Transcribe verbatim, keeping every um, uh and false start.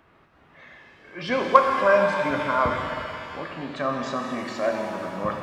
Gilles, what plans do you have? What can you tell me something exciting about the North